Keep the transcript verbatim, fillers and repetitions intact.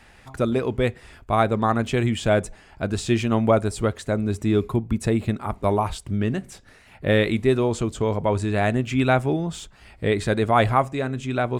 a little bit by the manager, who said a decision on whether to extend this deal could be taken at the last minute. Uh, he did also talk about his energy levels. Uh, he said, if I have the energy levels